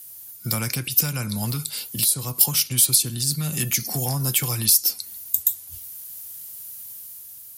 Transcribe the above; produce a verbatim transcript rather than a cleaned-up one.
Dans la capitale allemande, il se rapproche du socialisme et du courant naturaliste.